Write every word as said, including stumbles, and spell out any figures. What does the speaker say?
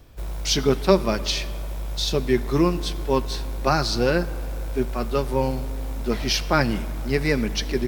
przygotować sobie grunt pod bazę wypadową do Hiszpanii. Nie wiemy, czy kiedykolwiek